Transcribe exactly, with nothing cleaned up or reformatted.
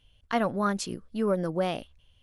I don't want you, you are in the way.